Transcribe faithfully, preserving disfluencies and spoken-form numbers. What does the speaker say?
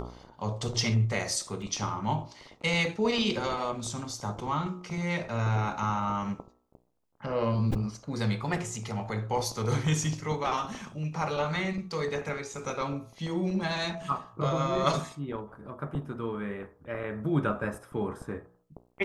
ottocentesco, diciamo. E poi ehm, sono stato anche eh, a... ehm, scusami, com'è che si chiama quel posto dove si trova un Parlamento ed è attraversata da un fiume? Ah, probabilmente Eh, sì, ho, ho capito dove. È Budapest forse.